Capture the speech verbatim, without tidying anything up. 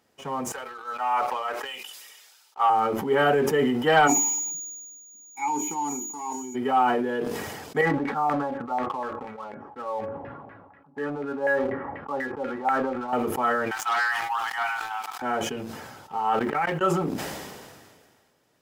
Sean said it or not, but I think uh, if we had to take a guess, Alshon is probably the guy that made the comments about Carson Wentz. So at the end of the day, like I said, the guy doesn't have the fire and desire anymore. The guy doesn't have the passion. Uh, the guy doesn't